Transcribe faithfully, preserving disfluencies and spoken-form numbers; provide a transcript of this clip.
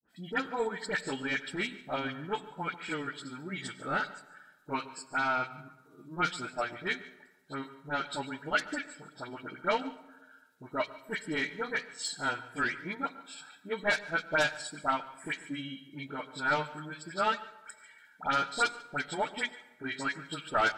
If you don't always get all the X P, I'm not quite sure as to the reason for that, but um, most of the time you do. So now it's all been collected. Let's have a look at the gold. We've got fifty-eight nuggets and three ingots. You'll get at best about fifty ingots an hour from this design. Uh, so, thanks for watching. Please like and subscribe.